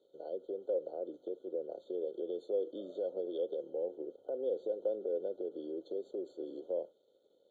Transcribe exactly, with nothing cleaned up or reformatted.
哪一天到哪里接触了哪些人，有的时候印象会有点模糊，他没有相关的那个理由结束时以后，